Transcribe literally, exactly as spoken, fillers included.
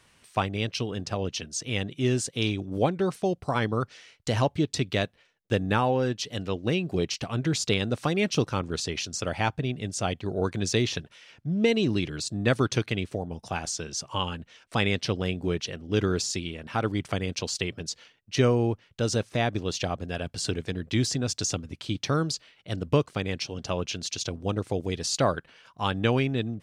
Financial Intelligence, and is a wonderful primer to help you to get the knowledge and the language to understand the financial conversations that are happening inside your organization. Many leaders never took any formal classes on financial language and literacy and how to read financial statements. Joe does a fabulous job in that episode of introducing us to some of the key terms, and the book, Financial Intelligence, just a wonderful way to start on knowing and